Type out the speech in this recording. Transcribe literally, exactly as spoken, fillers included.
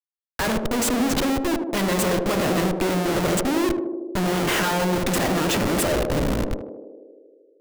out of place in history, and there's like what that might be in the resume, and how does that not translate?